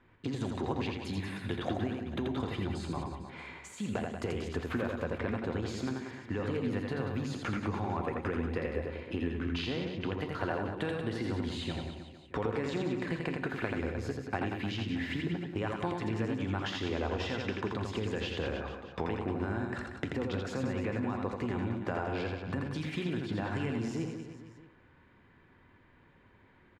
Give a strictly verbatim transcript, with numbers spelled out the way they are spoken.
Ils ont pour objectif de trouver d'autres financements. Si Bad Taste flirte avec l'amateurisme, le réalisateur vise plus grand avec Braindead et le budget doit être à la hauteur de ses ambitions. Pour l'occasion, il crée quelques flyers à l'effigie du film et arpente les allées du marché à la recherche de potentiels acheteurs. Pour les convaincre, Peter Jackson a également apporté un montage d'un petit film qu'il a réalisé